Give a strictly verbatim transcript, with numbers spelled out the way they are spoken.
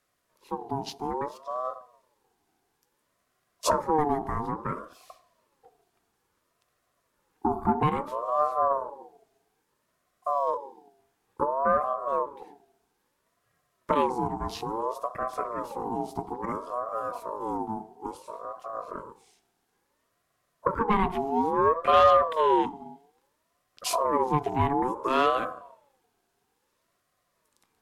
Suggestivo. São fundamentais à paz. O cooperativismo. Movimento. Preservacionista, conservacionista do Brasil e assumindo estes últimos anos. O cooperativismo, eu creio que, se nós já tiveram uma ideia,